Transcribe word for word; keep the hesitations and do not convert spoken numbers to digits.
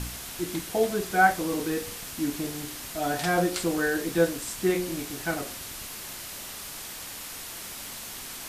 if you pull this back a little bit, you can uh, have it so where it doesn't stick, and you can kind of